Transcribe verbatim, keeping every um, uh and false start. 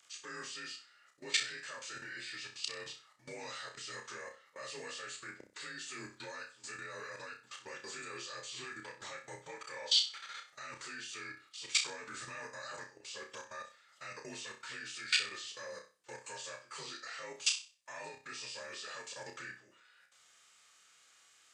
conspiracies, watch your hiccups and the issues themselves. More than happy to help you out. As always say to people, please do like the video, like, like the videos absolutely, but like my podcast, and please do subscribe if you haven't also done that, and also please do share this uh, podcast out because it helps other business owners, it helps other people.